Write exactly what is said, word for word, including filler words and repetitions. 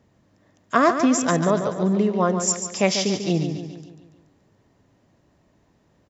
Artists are not the only ones cashing in.